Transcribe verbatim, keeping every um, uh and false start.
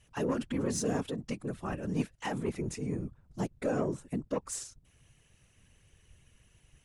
I won't be reserved and dignified and leave everything to you, like girls in books.